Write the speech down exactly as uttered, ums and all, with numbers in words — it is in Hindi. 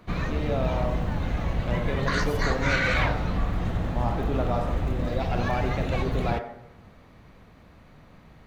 घर के मतलब जो कोने होते हैं वहाँ पे तू लगा सकती है, या अलमारी के अंदर भी तो लाइट